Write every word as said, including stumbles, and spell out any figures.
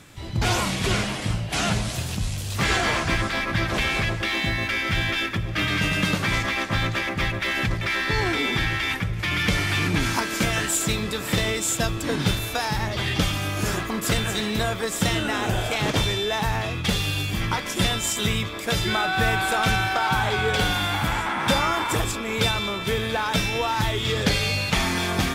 To face up to the fact I'm tense and nervous and I can't relax. I can't sleep cause my bed's on fire. Don't touch me, I'm a real live wire.